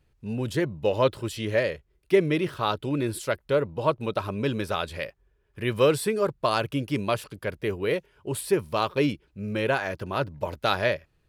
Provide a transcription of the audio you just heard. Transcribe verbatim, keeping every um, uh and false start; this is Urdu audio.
مجھے بہت خوشی ہے کہ میری خاتون انسٹرکٹر بہت متحمل مزاج ہے۔ ریورسنگ اور پارکنگ کی مشق کرتے ہوئے اس سے واقعی میرا اعتماد بڑھتا ہے۔